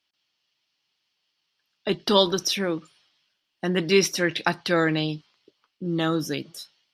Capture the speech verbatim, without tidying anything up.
I told the truth, and the district attorney knows it.